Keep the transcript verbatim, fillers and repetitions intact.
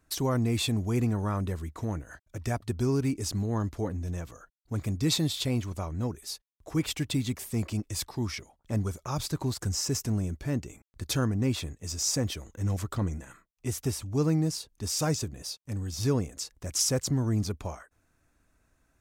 To our nation waiting around every corner, adaptability is more important than ever. When conditions change without notice, quick strategic thinking is crucial. And with obstacles consistently impending, determination is essential in overcoming them. It's this willingness, decisiveness, and resilience that sets Marines apart.